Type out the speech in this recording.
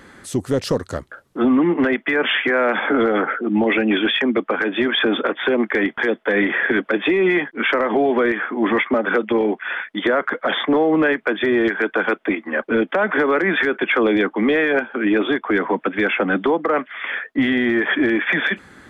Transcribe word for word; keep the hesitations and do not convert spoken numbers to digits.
Суквячорка. Ну, найперш я, можа, не зусім бы пагадзіўся з ацэнкай гэтай падзеі шараговай ужо шмат гадоў, як асноўнай падзеяй гэтага тыдня. Так гаварыць гэты чалавек умее, язык у яго падвешаны добра, і фізычна